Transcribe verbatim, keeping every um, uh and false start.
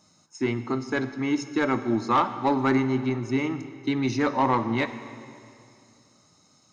Сен концертмейстерӗ пулса, вӑл варенекенсен темиҫе ӑрӑвне.